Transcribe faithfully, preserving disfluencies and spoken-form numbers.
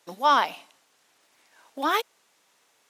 Why? Why